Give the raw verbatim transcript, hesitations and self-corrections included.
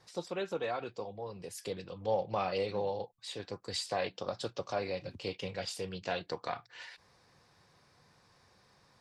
人それぞれあると思うんですけれども、まあ、英語はい。を習得したいとか、ちょっと海外の経験がしてみたいとか。